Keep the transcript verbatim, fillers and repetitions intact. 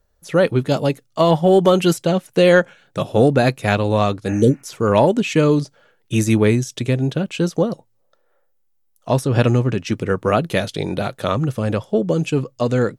That's right. We've got like a whole bunch of stuff there, the whole back catalog, the notes for all the shows, easy ways to get in touch as well. Also, head on over to jupiter broadcasting dot com to find a whole bunch of other